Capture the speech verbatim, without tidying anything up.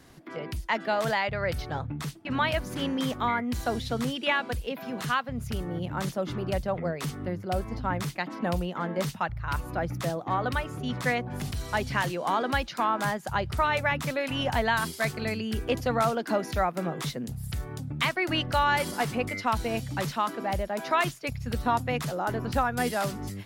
It's a Go Loud original. You might have seen me on social media, but if you haven't seen me on social media, don't worry. There's loads of time to get to know me on this podcast. I spill all of my secrets. I tell you all of my traumas. I cry regularly. I laugh regularly. It's a roller coaster of emotions. Every week, guys, I pick a topic. I talk about it. I try to stick to the topic. A lot of the time I don't.